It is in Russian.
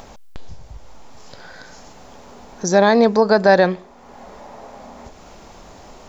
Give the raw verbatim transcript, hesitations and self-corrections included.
заранее благодарен